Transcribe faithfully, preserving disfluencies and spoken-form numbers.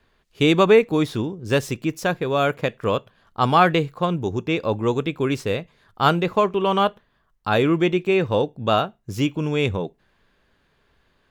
সেইবাবেই কৈছোঁ যে চিকিৎসা সেৱাৰ ক্ষেত্ৰত আমাৰ দেশখন বহুতেই অগ্ৰগতি কৰিছে আন দেশৰ তুলনাত আয়ুৰ্বেদিকেই হওঁক বা যিকোনোৱেই হওঁক